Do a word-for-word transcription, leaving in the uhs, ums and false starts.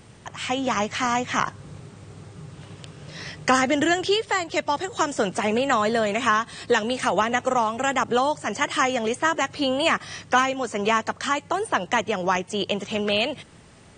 ให้ย้ายค่ายค่ะกลายเป็นเรื่องที่แฟนเคป๊อปให้ความสนใจไม่น้อยเลยนะคะหลังมีข่าวว่านักร้องระดับโลกสัญชาติไทยอย่างลิซ่าแบล็คพิงค์เนี่ยใกล้หมดสัญญากับค่ายต้นสังกัดอย่าง วาย จี Entertainment